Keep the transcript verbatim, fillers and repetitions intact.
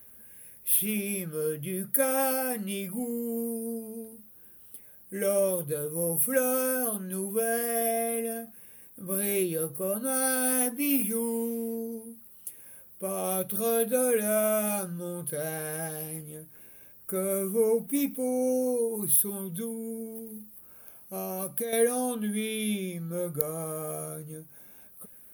Cime du Canigou, lors de vos fleurs nouvelles, brille comme un bijou, pâtre de la montagne, que vos pipeaux sont doux. Ah, quel ennui me gagne